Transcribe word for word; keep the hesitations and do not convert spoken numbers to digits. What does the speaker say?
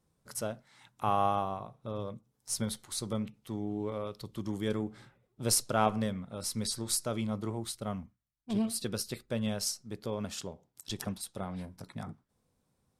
akce a uh, svým způsobem tu, to, tu důvěru ve správném smyslu staví na druhou stranu. Mm-hmm. Že prostě bez těch peněz by to nešlo. Říkám to správně, tak nějak.